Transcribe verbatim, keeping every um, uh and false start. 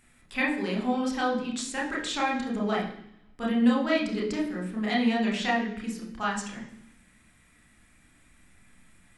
Carefully, Holmes held each separate shard to the light, but in no way did it differ from any other shattered piece of plaster.